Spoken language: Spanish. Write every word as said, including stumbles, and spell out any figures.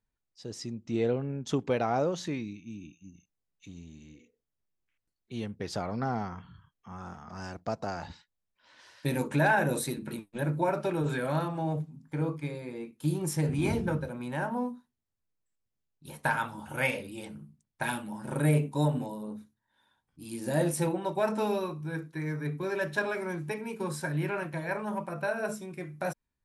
Se sintieron superados y, y, y, y- y empezaron a, a- a dar patadas. Pero claro, si el primer cuarto lo llevábamos, creo que quince diez lo terminamos y estábamos re bien, estábamos re cómodos. Y ya el segundo cuarto, este, después de la charla con el técnico, salieron a cagarnos a patadas sin que pase.